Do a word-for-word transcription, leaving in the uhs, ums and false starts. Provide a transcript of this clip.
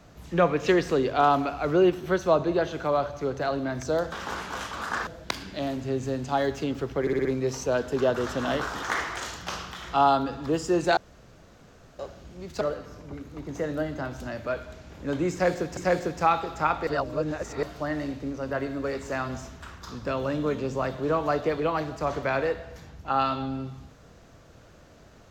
No, but seriously, um, I really, first of all, a big yashar kavach to, to Eli Mansour and his entire team for putting this uh, together tonight. Um, this is, uh, we've talked, we, we can say it a million times tonight, but you know these types of types of topic, topics, planning, things like that, even the way it sounds, the language is like we don't like it, we don't like to talk about it. Um,